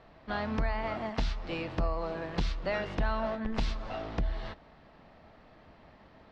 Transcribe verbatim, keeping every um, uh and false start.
I'm ready for their stones.